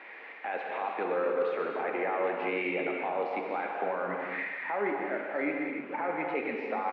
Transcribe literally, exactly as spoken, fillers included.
as popular of a sort of ideology and a policy platform. How are you, are you, how have you taken stock